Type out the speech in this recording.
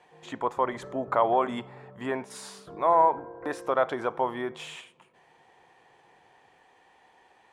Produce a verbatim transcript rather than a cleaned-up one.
Potwory i spółka Wall-E, więc no jest to raczej zapowiedź